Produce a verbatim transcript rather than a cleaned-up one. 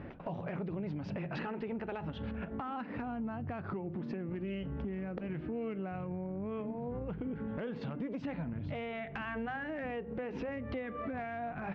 Ωχ, έρχονται οι γονείς μας. Ε, ας κάνουμε τι γίνεται κατά λάθος. Αχ, Άννα, κακό που σε βρήκε, αδερφούλα μου. Έλσα, τι της έκανες? Ε, Άννα, ε, πέσε και... Ε,